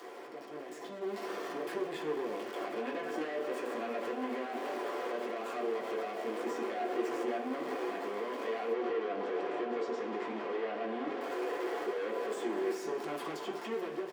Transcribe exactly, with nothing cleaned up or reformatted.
En Energia perfeccionar la técnica para trabajar la preparación física este año, es algo que durante trescientos sesenta y cinco días al año es posible.